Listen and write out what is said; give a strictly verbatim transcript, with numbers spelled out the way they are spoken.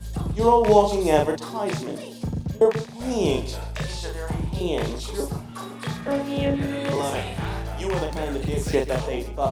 You're a walking advertisement. You're paying into their hands. You're, you're you are the kind of dipshit that they fuck.